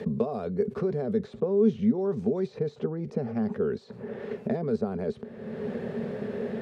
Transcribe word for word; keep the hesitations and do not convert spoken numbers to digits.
bug could have exposed your voice history to hackers. Amazon has